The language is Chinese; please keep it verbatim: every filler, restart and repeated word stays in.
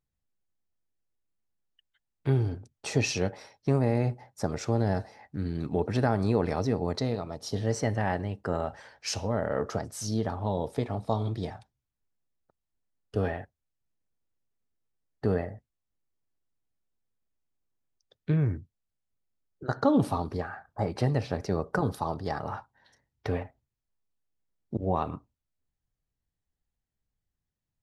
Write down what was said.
嗯，确实，因为怎么说呢？嗯，我不知道你有了解过这个吗？其实现在那个首尔转机，然后非常方便。对对，嗯，那更方便，哎，真的是就更方便了。对，我